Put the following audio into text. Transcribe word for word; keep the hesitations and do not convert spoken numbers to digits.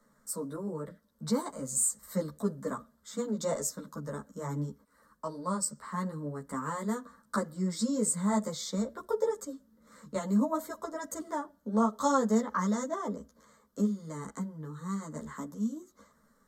صدور جائز في القدرة. شو يعني جائز في القدرة؟ يعني الله سبحانه وتعالى قد يجيز هذا الشيء بقدرته، يعني هو في قدرة الله، الله قادر على ذلك، إلا أن هذا الحديث